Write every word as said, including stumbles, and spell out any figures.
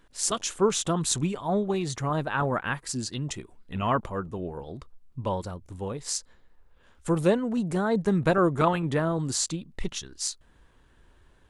Such first stumps we always drive our axes into, in our part of the world, bawled out the voice, for then we guide them better going down the steep pitches.